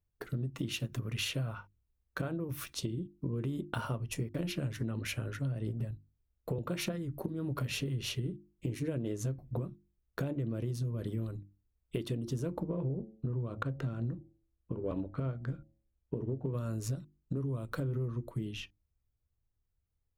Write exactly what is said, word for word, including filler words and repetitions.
kilomita ishatu buri shaaha kandi obufuki buri aha bicweka nshanju na mushanju aharingana. Kwonka shaaha ikumi omu kasheeshe enjura neeza kugwa kandi emare eizooba ryona. Ekyo nikiza kubaho n'orwakataano, orwamukaaga, orw'okubanza n'orwakabiri oru rurikwija.